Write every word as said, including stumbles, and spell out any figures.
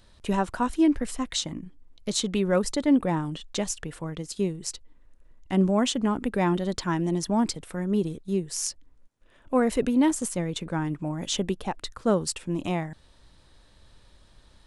To have coffee in perfection, it should be roasted and ground just before it is used, and more should not be ground at a time than is wanted for immediate use. Or if it be necessary to grind more, it should be kept closed from the air.